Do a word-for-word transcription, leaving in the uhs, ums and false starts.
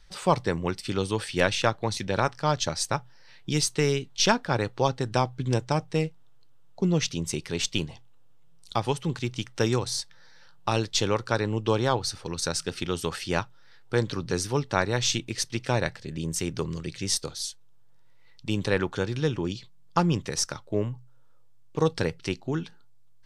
foarte mult filozofia și a considerat că aceasta este cea care poate da plinătate cunoștinței creștine. A fost un critic tăios al celor care nu doreau să folosească filozofia pentru dezvoltarea și explicarea credinței Domnului Hristos. Dintre lucrările lui amintesc acum Protrepticul,